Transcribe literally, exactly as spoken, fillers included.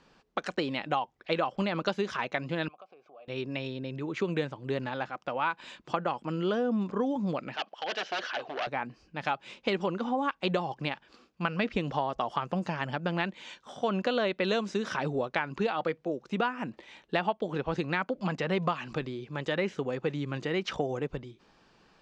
ปกติเนี่ยดอกไอ้ดอกพวกเนี้ยมันก็ซื้อขายกันช่วงนั้นมันก็สวยๆในในในช่วงเดือนสองเดือนนั้นแหละครับแต่ว่าพอดอกมันเริ่มร่วงหมดนะครับเขาก็จะซื้อขายหัวกันนะครับเหตุผลก็เพราะว่าไอ้ดอกเนี่ยมันไม่เพียงพอต่อความต้องการครับดังนั้นคนก็เลยไปเริ่มซื้อขายหัวกันเพื่อเอาไปปลูกที่บ้านแล้วพอปลูกเสร็จพอถึงหน้าปุ๊บมันจะได้บานพอดีมันจะได้สวยพอดีมันจะได้โชว์ได้พอดี